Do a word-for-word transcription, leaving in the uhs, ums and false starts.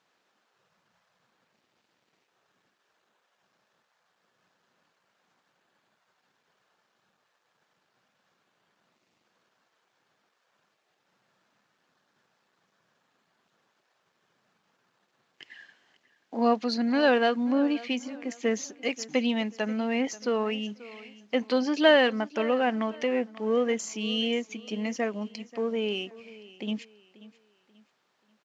Guau, pues suena la verdad muy difícil que estés experimentando esto y entonces la dermatóloga no te pudo decir si tienes algún tipo de de inf